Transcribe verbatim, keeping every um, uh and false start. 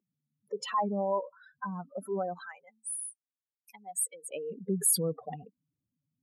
the title um, of Royal Highness. And this is a big sore point.